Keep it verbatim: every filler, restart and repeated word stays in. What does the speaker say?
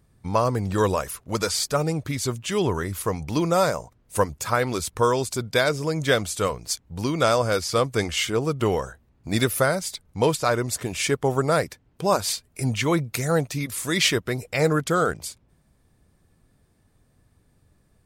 Mom in your life with a stunning piece of jewelry from Blue Nile. From timeless pearls to dazzling gemstones, Blue Nile has something she'll adore. Need it fast? Most items can ship overnight. Plus, enjoy guaranteed free shipping and returns.